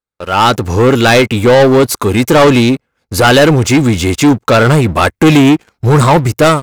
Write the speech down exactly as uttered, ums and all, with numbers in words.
रातभर लायट यो वच करीत रावली जाल्यार म्हजीं विजेचीं उपकरणां इबाडटलीं म्हूण हांव भितां.